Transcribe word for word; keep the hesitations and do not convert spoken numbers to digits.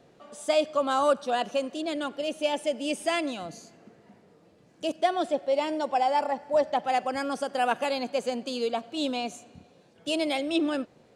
seis coma ocho. Argentina no crece hace diez años. ¿Qué estamos esperando para dar respuestas, para ponernos a trabajar en este sentido? Y las pymes tienen el mismo